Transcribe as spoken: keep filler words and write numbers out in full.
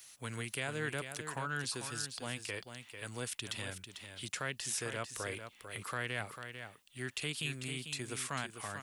When we gathered up the corners of his blanket and lifted him, he tried to sit upright and cried out, "You're taking me to the front, aren't